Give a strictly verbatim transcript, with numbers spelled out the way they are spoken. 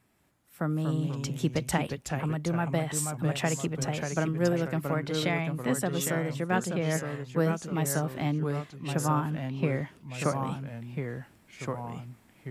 for me, for me to keep it tight. Keep it tight. I'm going to do my best. I'm going to try to keep it tight. But I'm really looking forward to sharing this episode that you're about to hear with myself and Siobhan here shortly. Here shortly.